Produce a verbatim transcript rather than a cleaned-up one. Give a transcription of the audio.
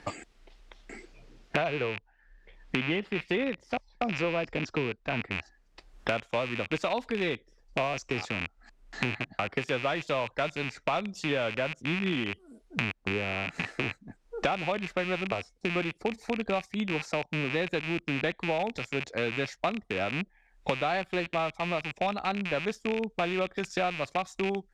Hallo. Wie geht's, wie steht's? Soweit ganz gut, danke. Das freut mich doch. Bist du aufgeregt? Oh, es geht schon. Ja, Christian, sag ich doch, ganz entspannt hier, ganz easy. Ja. Dann, heute sprechen wir was über die Fotografie. Du hast auch einen sehr, sehr guten Background. Das wird äh, sehr spannend werden. Von daher, vielleicht mal fangen wir von vorne an. Wer bist du, mein lieber Christian? Was machst du?